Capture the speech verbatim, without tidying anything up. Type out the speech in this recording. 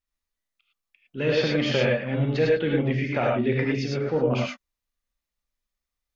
L'essere in sé è un oggetto immodificabile che riceve forma